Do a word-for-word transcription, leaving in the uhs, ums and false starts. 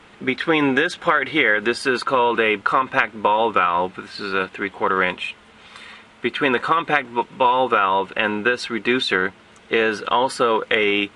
Between this part here, this is called a compact ball valve. This is a three-quarter inch. Between the compact ball valve and this reducer is also a